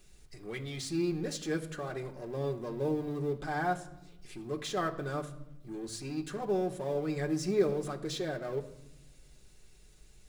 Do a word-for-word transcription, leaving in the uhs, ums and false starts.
And when you see mischief trotting along the lone little path, if you look sharp enough, you will see trouble following at his heels like a shadow.